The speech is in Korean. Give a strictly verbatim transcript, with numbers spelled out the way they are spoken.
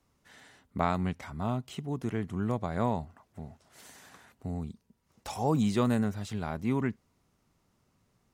마음을 담아 키보드를 눌러봐요. 라고. 뭐, 더 이전에는 사실 라디오를